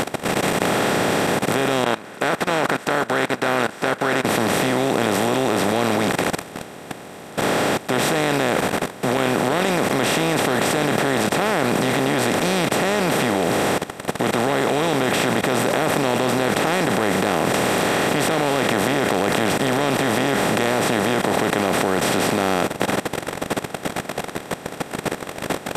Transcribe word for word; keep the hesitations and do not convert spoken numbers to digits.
that um, ethanol can start breaking down and separating from fuel in as little as one week. They're saying that when running machines for extended periods of time, you can use the E ten fuel with the right oil mixture because the ethanol doesn't have time to break down. He's talking about like your vehicle, like you're, you run through vehicle, gas in your vehicle quick enough where it's just not